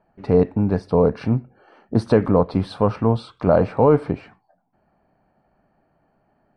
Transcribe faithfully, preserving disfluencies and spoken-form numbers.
Varietäten des Deutschen ist der Glottisverschluss gleich häufig.